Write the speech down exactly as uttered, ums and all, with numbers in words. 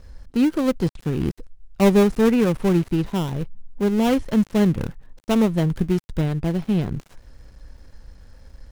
The eucalyptus trees, although thirty or forty feet high, were lithe and slender. Some of them could be spanned by the hands.